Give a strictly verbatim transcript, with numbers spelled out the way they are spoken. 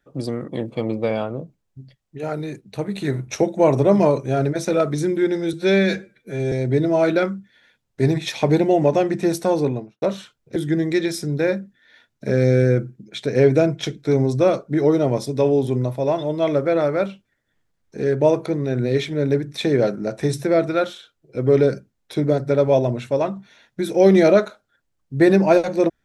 bizim ülkemizde yani. Yani tabii ki çok vardır ama yani mesela bizim düğünümüzde e, benim ailem benim hiç haberim olmadan bir testi hazırlamışlar. Biz günün gecesinde e, işte evden çıktığımızda bir oyun havası, davul zurna falan onlarla beraber e, Balkan'ın eline, eşimin eline bir şey verdiler. Testi verdiler. E, böyle tülbentlere bağlamış falan. Biz oynayarak benim ayaklarım